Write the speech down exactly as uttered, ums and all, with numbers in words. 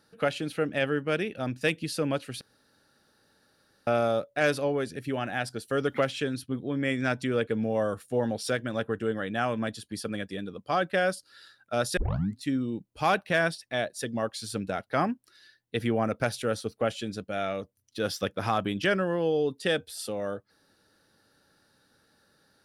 questions from everybody. Um, thank you so much for. Uh, as always, if you want to ask us further questions, we, we may not do like a more formal segment like we're doing right now. It might just be something at the end of the podcast. Uh, send to podcast at sigmarxism dot com if you want to pester us with questions about just like the hobby in general, tips, or